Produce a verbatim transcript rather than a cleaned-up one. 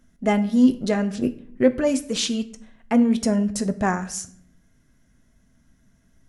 Then he gently replaced the sheet and returned to the path.